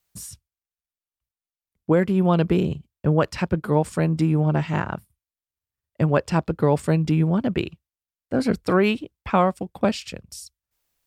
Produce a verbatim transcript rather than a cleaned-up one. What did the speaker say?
Where do you want to be? And what type of girlfriend do you want to have? And what type of girlfriend do you want to be? Those are three powerful questions.